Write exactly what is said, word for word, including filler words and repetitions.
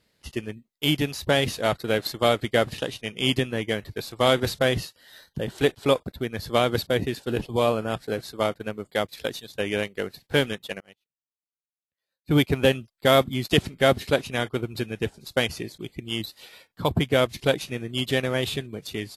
in the Eden space. After they've survived the garbage collection in Eden, they go into the survivor space. They flip-flop between the survivor spaces for a little while, and after they've survived a number of garbage collections, they then go into the permanent generation. So we can then use different garbage collection algorithms in the different spaces. We can use copy garbage collection in the new generation, which is